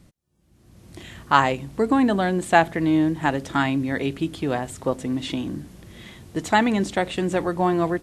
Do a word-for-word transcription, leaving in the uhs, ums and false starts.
Hi, we're going to learn this afternoon how to time your A P Q S quilting machine. The timing instructions that we're going over